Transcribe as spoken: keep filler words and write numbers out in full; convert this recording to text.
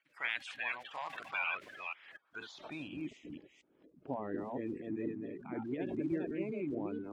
Cranch want to talk about uh, the speech part, and, and, and I get it, anyone.